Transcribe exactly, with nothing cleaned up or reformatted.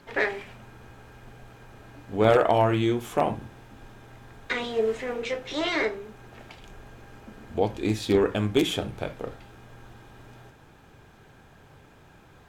Where are you from? I am from Japan. What is your ambition, Pepper?